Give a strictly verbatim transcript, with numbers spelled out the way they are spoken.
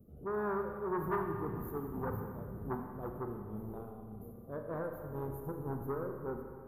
Well, it was really good to see the effort that we, they put in. And um, our experience was very good.